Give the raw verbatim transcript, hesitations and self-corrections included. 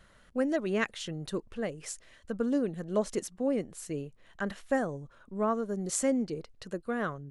When the reaction took place, the balloon had lost its buoyancy and fell rather than descended to the ground.